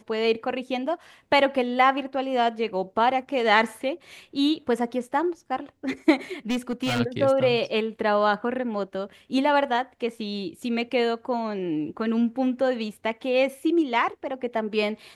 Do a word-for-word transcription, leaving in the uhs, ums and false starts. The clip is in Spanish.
puede ir corrigiendo, pero que la virtualidad llegó para quedarse y pues aquí estamos, Carlos, discutiendo Aquí sobre estamos. el trabajo remoto y la verdad que sí, sí me quedo con, con un punto de vista que es similar, pero que también